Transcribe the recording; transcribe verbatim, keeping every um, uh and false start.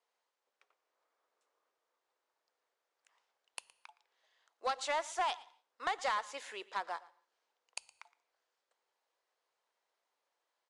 Wɔkyerɛ sɛ magya ase free paga.